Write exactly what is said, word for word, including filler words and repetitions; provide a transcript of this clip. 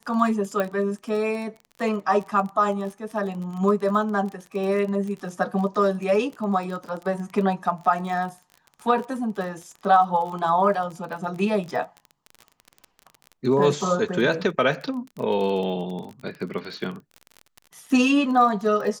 como dices tú, hay veces que ten, hay campañas que salen muy demandantes que necesito estar como todo el día ahí, como hay otras veces que no hay campañas fuertes, entonces trabajo una hora, dos horas al día y ya. ¿Y vos estudiaste para esto o es de profesión? Sí, no, yo